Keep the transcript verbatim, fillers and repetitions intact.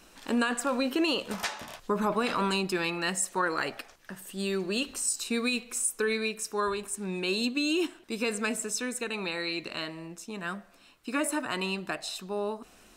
And that's what we can eat. We're probably only doing this for like a few weeks, two weeks, three weeks, four weeks, maybe, because my sister's getting married. And you know, if you guys have any vegetable